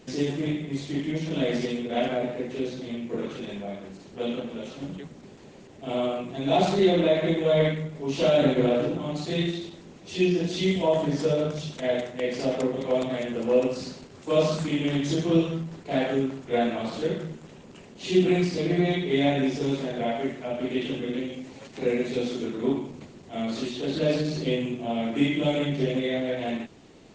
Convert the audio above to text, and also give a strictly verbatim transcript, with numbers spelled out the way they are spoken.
institutionalizing lab architectures in production environments. Welcome, Lakshman. Um, and lastly, I would like to invite Usha Rangarajan on stage. She is the Chief of Research at Hexa Protocol and the world's first female triple title Grandmaster. She brings heavyweight A I research and rapid application building credentials to the group. Uh, she specializes in uh, deep learning, Gen A I, and